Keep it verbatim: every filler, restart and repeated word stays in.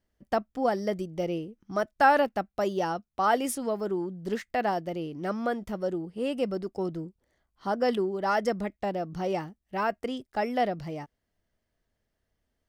ತಪ್ಪು ಅಲ್ಲದಿದ್ದರೆ ಮತ್ತಾರ ತಪ್ಪಯ್ಯಾ ಪಾಲಿಸುವವರು ದುಷ್ಟರಾದರೆ ನಮ್ಮಂಥವರು ಹೇಗೆ ಬದುಕೋದು ಹಗಲು ರಾಜಭಟ್ಟರ ಭಯ ರಾತ್ರಿ ಕಳ್ಳರ ಭಯ